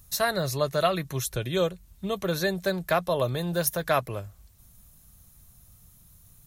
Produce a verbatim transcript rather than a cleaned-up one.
Les façanes lateral i posterior no presenten cap element destacable.